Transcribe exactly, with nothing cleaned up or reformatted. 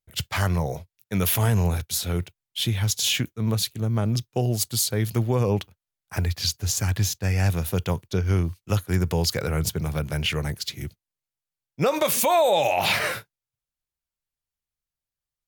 panel. In the final episode, she has to shoot the muscular man's balls to save the world. And it is the saddest day ever for Doctor Who. Luckily, the balls get their own spin-off adventure on X-Tube. Number four!